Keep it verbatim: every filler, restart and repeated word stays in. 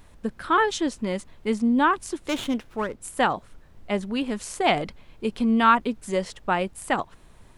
The consciousness is not sufficient for itself. As we have said, it cannot exist by itself.